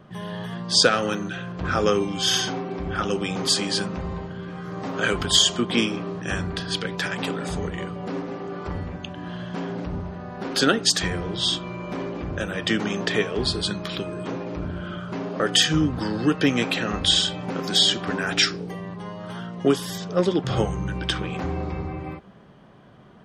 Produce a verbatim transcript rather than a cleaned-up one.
Samhain, Hallows, Halloween season. I hope it's spooky and spectacular for you. Tonight's tales, and I do mean tales as in plural, are two gripping accounts of the supernatural, with a little poem in between.